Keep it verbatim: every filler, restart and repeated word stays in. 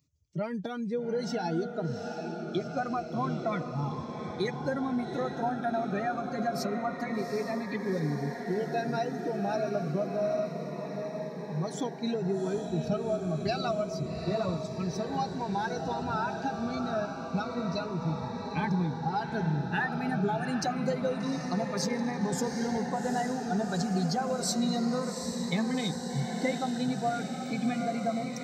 ત્રણ ટન જેવું રહેશે આ એકરમાં એકરમાં ત્રણ ટન હા એકરમાં મિત્રો ત્રણ ટન હવે ગયા વખતે જ્યારે શરૂઆત થયેલી તે ટાઈમે કેટલું આવ્યું હતું એ ટાઈમે આવ્યું તો મારે લગભગ બસો કિલો જેવું આવ્યું હતું શરૂઆતમાં પહેલા વર્ષે પહેલા વર્ષે પણ શરૂઆતમાં મારે તો આમાં આઠ જ મહિને ફ્લાવરિંગ ચાલુ થઈ ગયું આઠ મહિને આઠ જ મહિને આઠ મહિને ફ્લાવરિંગ ચાલુ થઈ ગયું હતું અને પછી એમને બસો કિલોનું ઉત્પાદન આવ્યું અને પછી બીજા વર્ષની અંદર એમણે કઈ કંપનીની પર ટ્રીટમેન્ટ કરી તમે